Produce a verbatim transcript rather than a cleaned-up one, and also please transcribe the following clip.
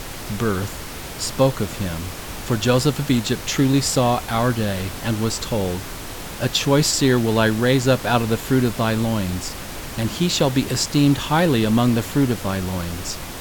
birth spoke of him. For Joseph of Egypt truly saw our day, and was told, A choice seer will I raise up out of the fruit of thy loins, and he shall be esteemed highly among the fruit of thy loins.